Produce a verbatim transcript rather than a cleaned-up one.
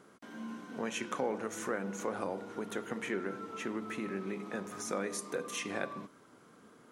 When she called her friend for help with her computer, she repeatedly emphasized that she hadn't.